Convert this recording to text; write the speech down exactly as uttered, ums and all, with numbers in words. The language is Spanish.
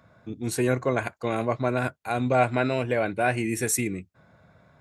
Un un señor con las, con ambas manos, ambas manos levantadas y dice cine.